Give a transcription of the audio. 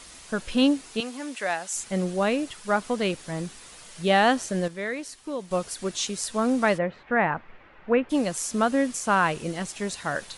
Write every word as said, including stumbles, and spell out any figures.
Her pink gingham dress and white ruffled apron, yes, and the very school books which she swung by their strap, waking a smothered sigh in Esther's heart.